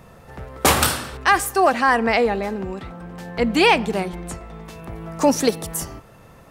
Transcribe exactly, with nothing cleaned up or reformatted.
Jeg står her med ei alenemor. Er det greit? Konflikt.